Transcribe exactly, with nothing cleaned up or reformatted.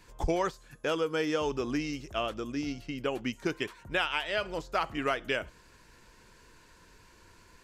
Of course, L M A O, the league, uh, the league he don't be cooking. Now, I am gonna stop you right there.